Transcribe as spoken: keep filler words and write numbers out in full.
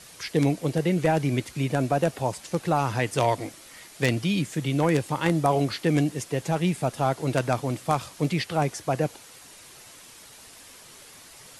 Stimmung unter den Verdi-Mitgliedern bei der Post für Klarheit sorgen. Wenn die für die neue Vereinbarung stimmen, ist der Tarifvertrag unter Dach und Fach und die Streiks bei der